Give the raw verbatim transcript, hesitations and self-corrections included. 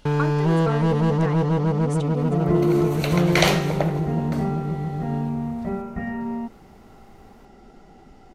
Arthur is already in the dining room. Mister Dean's morning.